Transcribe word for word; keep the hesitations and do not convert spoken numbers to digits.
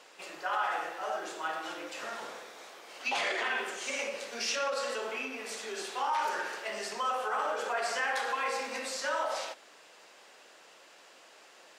to die that others might live eternally. He's the kind of king who shows his obedience to his Father and his love for others by sacrificing himself.